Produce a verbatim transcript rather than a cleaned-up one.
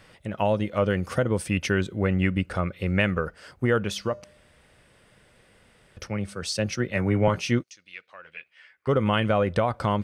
and all the other incredible features when you become a member. We are disrupting the twenty-first century, and we want you to be a part of it. Go to Mindvalley dot com